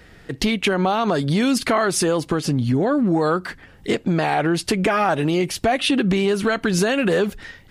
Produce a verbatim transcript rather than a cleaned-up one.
Teacher mom, a used car salesperson, your work, it matters to God, and he expects you to be his representative